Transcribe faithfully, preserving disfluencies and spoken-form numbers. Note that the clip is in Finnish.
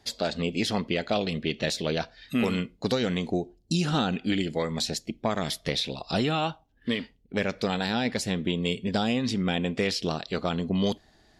ostaisi niitä isompia, kalliimpia Tesloja, hmm. kun, kun toi on niin kuin ihan ylivoimaisesti paras Tesla ajaa. Niin. Verrattuna näihin aikaisempiin, niin, niin tämä on ensimmäinen Tesla, joka on niin kuin muut